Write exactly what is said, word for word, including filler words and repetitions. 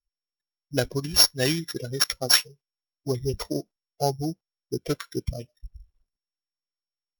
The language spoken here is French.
La police n'a eu que la Restauration, où elle met trop en mots le peuple de Paris.